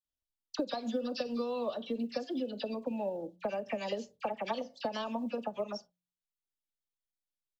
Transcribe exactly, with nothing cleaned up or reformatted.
Total, yo no tengo, aquí en mi casa, yo no tengo como para canales, para canales, o sea, nada más en plataformas.